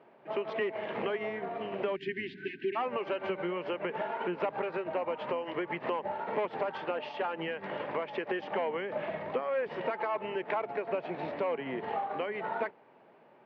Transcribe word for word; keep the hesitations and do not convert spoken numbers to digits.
No i oczywiście naturalną rzeczą było, żeby zaprezentować tą wybitną postać na ścianie właśnie tej szkoły. To jest taka kartka z naszej historii. No i tak